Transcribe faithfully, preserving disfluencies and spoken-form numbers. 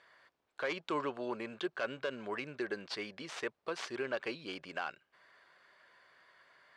கைதொழுவூ நின்று கந்தன் மொழிந்திடுஞ் செய்தி செப்ப சிறுநகை எய்தினான்.